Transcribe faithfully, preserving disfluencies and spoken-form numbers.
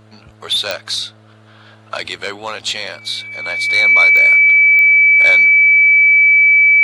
or sex. I give everyone a chance, and I stand by that. And